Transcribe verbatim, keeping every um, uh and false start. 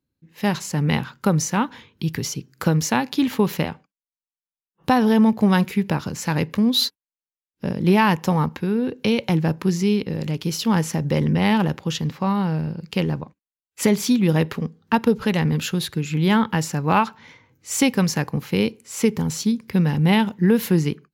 faire sa mère comme ça et que c'est comme ça qu'il faut faire. Pas vraiment convaincue par sa réponse, euh, Léa attend un peu et elle va poser euh, la question à sa belle-mère la prochaine fois euh, qu'elle la voit. Celle-ci lui répond à peu près la même chose que Julien, à savoir « c'est comme ça qu'on fait, c'est ainsi que ma mère le faisait ».